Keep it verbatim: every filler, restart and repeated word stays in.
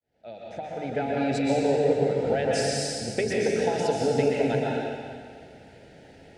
Uh, property values, owner equivalent rents, basically the cost of living in the